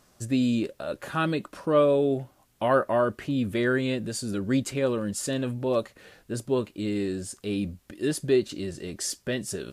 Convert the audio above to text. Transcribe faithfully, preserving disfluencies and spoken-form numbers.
the uh, Comic Pro R R P variant. This is the retailer incentive book. This book is a, this bitch is expensive.